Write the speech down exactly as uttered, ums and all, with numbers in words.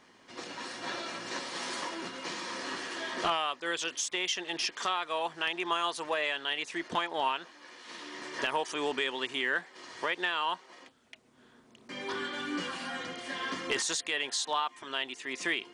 Uh, there's a station in Chicago, ninety miles away on ninety-three point one, that hopefully we'll be able to hear. Right now, it's just getting slop from ninety-three point three.